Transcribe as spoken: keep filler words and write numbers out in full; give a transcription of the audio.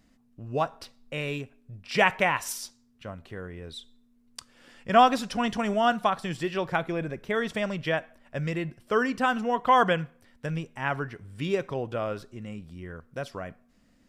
What a jackass John Kerry is. In August of twenty twenty-one, Fox News Digital calculated that Kerry's family jet emitted thirty times more carbon than the average vehicle does in a year. That's right.